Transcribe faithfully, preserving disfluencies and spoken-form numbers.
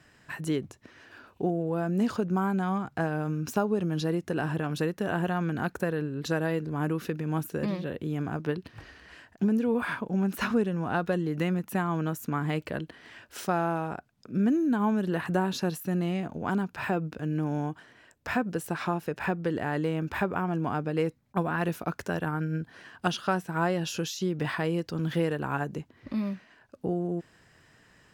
بالتحديد. ومناخد معنا مصور من جريدة الأهرام. جريدة الأهرام من أكتر الجرايد المعروفة بمصر م. أيام قبل. منروح ومنصور المقابلة اللي دامت ساعة ونص مع هيكل. فمن عمر الأحد عشر سنة وأنا بحب أنه بحب الصحافة، بحب الإعلام، بحب أعمل مقابلات أو أعرف أكتر عن أشخاص عايشوا شي بحياتهم غير العادة. م. و